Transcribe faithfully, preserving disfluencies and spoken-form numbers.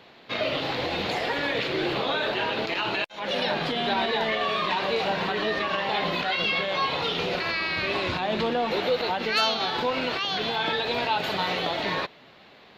हाय बोलो, आते जाओ।